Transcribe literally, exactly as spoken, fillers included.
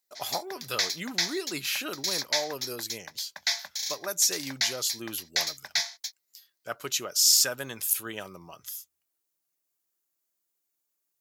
all of those, you really should win all of those games. But let's say you just lose one of them. That puts you at seven and three on the month.